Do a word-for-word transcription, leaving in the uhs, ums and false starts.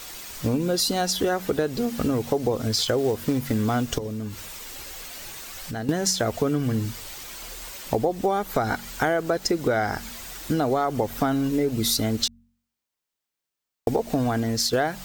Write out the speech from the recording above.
Nwomasuasoafo dodoɔ no rekɔbɔ nsra wɔ finfin mantɔw no mu. Na ne nsrakɔ no mu ni, ɔbɔbɔ afa arabategua na wabɔ fan na ebusua nkyɛn. Ɔbɔkɔ wɔn nsra